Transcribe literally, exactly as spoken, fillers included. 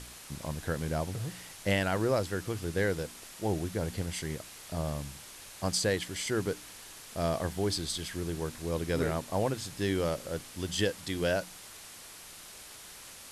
on the Current Mood album. Mm-hmm. And I realized very quickly there that, whoa, we've got a chemistry um, on stage for sure, but uh, our voices just really worked well together. Right. I, I wanted to do a, a legit duet